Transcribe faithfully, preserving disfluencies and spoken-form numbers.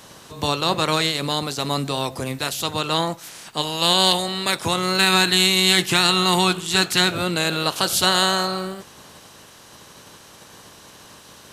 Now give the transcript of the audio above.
بالا برای امام زمان دعا کنیم. دستا بالا. اللهم کن لولیک الحجة ابن الحسن